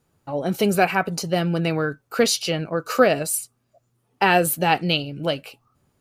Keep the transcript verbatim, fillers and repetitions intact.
and things that happened to them when they were Christian or Chris as that name. Like